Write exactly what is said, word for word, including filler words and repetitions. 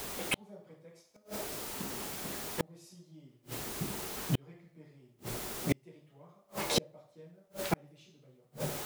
trouve un prétexte pour essayer de récupérer les territoires qui appartiennent à l'évêché de Bayonne.